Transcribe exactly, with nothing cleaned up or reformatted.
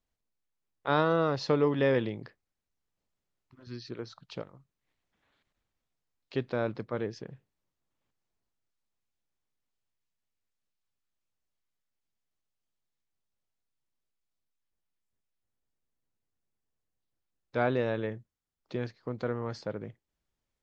Ah, Solo Leveling. No sé si lo he escuchado. ¿Qué tal te parece? Dale, dale. Tienes que contarme más tarde.